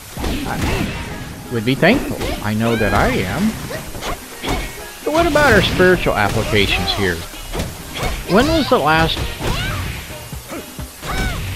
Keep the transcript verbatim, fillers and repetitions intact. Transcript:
I would be thankful. I know that I am. But what about our spiritual applications here? When was the last